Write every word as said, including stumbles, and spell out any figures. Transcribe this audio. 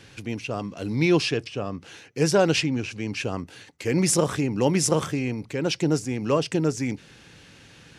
יושבים שם, על מי יושב שם, איזה אנשים יושבים שם, כן מזרחים, לא מזרחים, כן אשכנזים, לא אשכנזים.